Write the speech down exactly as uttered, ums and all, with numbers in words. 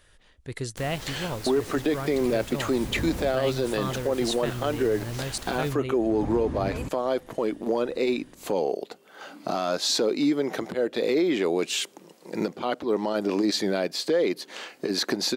Because there he was. We're predicting that between two thousand and twenty-one hundred, Africa will grow by five point one eight fold. Uh, so even compared to Asia, which in the popular mind, at least in the United States, is considered